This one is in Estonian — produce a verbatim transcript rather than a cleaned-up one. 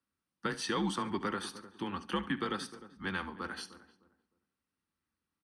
Pätsi ausamba pärast, Donald Trumpi pärast, Venemaa pärast.